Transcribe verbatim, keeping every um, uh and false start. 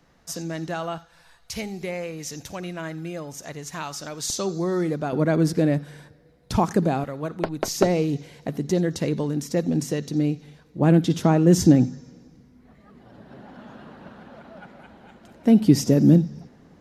Nelson Mandela ten days and twenty-nine meals at his house, and I was so worried about what I was going to talk about or what we would say at the dinner table. And Stedman said to me, "Why don't you try listening?" Thank you, Stedman.